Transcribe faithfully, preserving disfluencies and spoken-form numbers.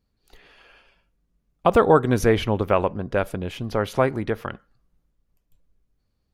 Other organizational development definitions are slightly different.